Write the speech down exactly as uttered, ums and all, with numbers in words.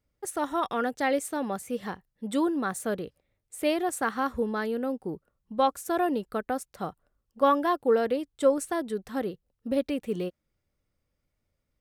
ଶହ ଅଣଚାଳିଶ ମସିହା ଜୁନ୍ ମାସରେ ଶେର ଶାହ ହୁମାୟୁନଙ୍କୁ ବକ୍ସର ନିକଟସ୍ଥ ଗଙ୍ଗା କୂଳରେ ଚୌସା ଯୁଦ୍ଧରେ ଭେଟିଥିଲେ ।